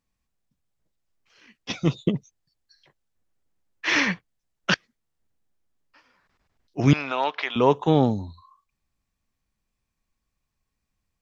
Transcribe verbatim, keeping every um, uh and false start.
Uy, no, qué loco.